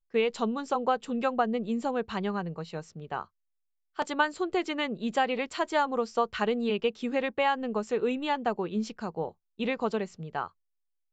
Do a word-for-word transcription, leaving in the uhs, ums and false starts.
그의 전문성과 존경받는 인성을 반영하는 것이었습니다. 하지만 손태진은 이 자리를 차지함으로써 다른 이에게 기회를 빼앗는 것을 의미한다고 인식하고 이를 거절했습니다.